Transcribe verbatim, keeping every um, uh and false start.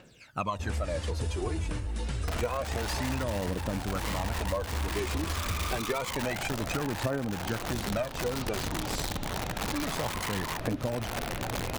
about your financial situation. Josh has seen it all when it comes to economic and market conditions, and Josh can make sure that your retirement objectives match your investments. Do yourself a favor and call